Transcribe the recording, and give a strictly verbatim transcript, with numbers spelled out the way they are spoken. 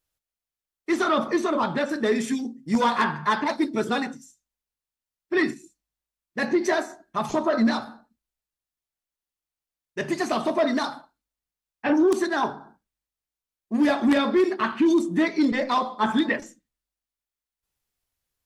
Instead of, instead of addressing the issue, you are ad attacking personalities. Please, the teachers have suffered enough. The teachers have suffered enough. And who sit down? We are, we are being accused day in, day out as leaders.